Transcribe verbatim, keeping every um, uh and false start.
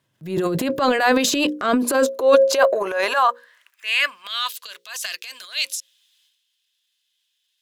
विरोधी पंगडाविशीं आमचो कोच जें उलयलो तें माफ करपासारकें न्हयच.